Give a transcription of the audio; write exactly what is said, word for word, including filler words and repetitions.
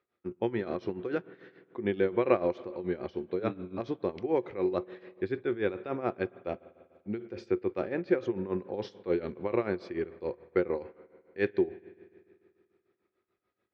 omia asuntoja, kun niille ei ole varaa ostaa omia asuntoja. Mm-hmm. Asutaan vuokralla. Ja sitten vielä tämä, että nyt tässä tota, ensiasunnon ostajan varainsiirtovero etu